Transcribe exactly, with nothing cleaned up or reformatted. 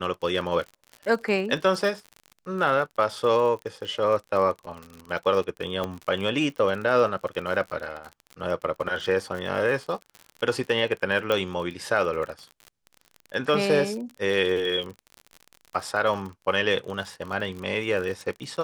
no lo podía mover. Ok. Entonces, nada, pasó, qué sé yo, estaba con, me acuerdo que tenía un pañuelito vendado, no, porque no era para, no era para poner yeso ni nada de eso, pero sí tenía que tenerlo inmovilizado el brazo. Entonces, okay. eh, pasaron, ponele una semana y media de ese episodio.